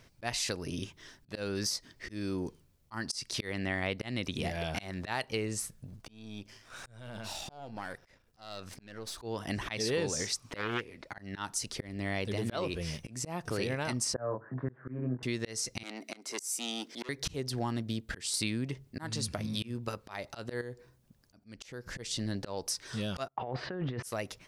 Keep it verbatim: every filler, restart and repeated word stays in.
especially those who aren't secure in their identity yet. Yeah. And that is the hallmark of middle school and high it schoolers. Is. They are not secure in their identity. They're developing it. Exactly. And so just reading through this and, and to see your kids want to be pursued, not mm-hmm. just by you, but by other mature Christian adults, yeah. but also just like